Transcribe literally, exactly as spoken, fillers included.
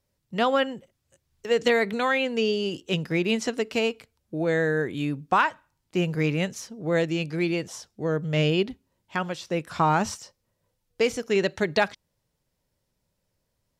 No one, they're ignoring the ingredients of the cake, where you bought the ingredients, where the ingredients were made, how much they cost, basically the production.